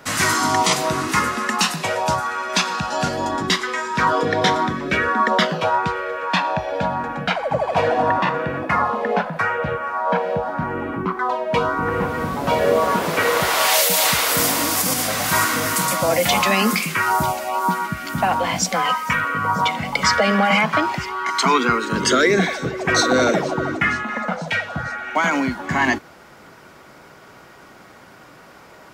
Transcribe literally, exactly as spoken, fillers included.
Ordered to drink? About last night. Would you like to explain what happened? I told you I was going to tell you. It's, uh... Why don't we kind of